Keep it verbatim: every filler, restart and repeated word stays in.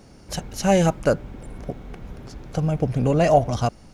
ใช่ครับแต่ทำไมผมถึงโดนไล่ออกเหรอครับ